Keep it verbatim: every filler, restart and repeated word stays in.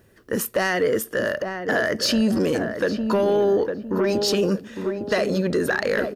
the status, the, the, status, uh, achievement, the, uh, the achievement, goal the goal reaching, reaching that you desire.